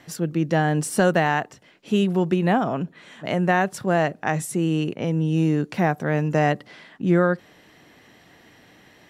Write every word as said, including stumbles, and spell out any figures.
This would be done so that he will be known. And that's what I see in you, Catherine, that you're